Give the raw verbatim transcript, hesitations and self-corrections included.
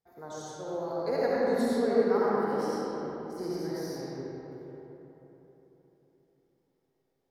на что это будет стоить нам здесь, здесь в России.